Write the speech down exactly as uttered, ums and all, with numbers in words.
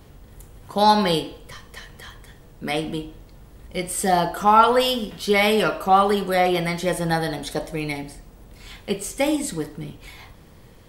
Call me. Maybe. It's uh, Carly J or Carly Ray, and then she has another name. She's got three names. It stays with me.